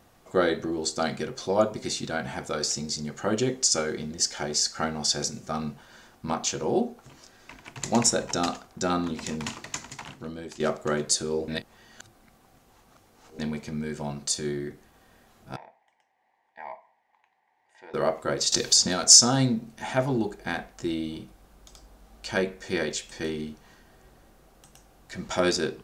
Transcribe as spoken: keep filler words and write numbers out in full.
grade rules don't get applied because you don't have those things in your project. So in this case, Khronos hasn't done much at all. Once that's done, done, you can remove the upgrade tool. And then we can move on to uh, our further upgrade steps. Now it's saying have a look at the Cake P H P Composite